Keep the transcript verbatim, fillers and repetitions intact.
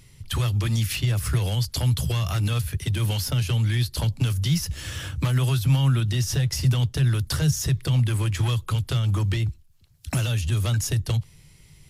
Victoire bonifiée à Florence, trente-trois à neuf, et devant Saint-Jean-de-Luz, trente-neuf dix. Malheureusement, le décès accidentel le treize septembre de votre joueur Quentin Gobet à l'âge de vingt-sept ans